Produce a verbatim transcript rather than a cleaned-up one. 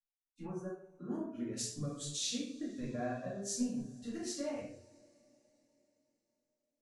She was the loveliest, most shapely figure I had ever seen. To this day,